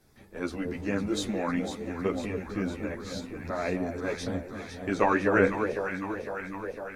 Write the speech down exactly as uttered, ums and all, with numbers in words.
As we begin this morning, looking at his next night, and the next thing is, are you ready?